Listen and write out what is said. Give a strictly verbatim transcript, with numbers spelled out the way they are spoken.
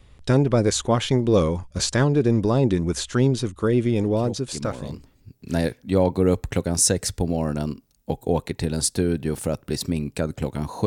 Stunned by the squashing blow, astounded and blinded with streams of gravy and wads of stuffing. När jag går upp klockan sex på morgonen och åker till en studio för att bli sminkad klockan sju